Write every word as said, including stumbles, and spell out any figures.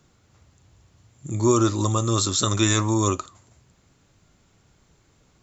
город ломоносов санкт петербург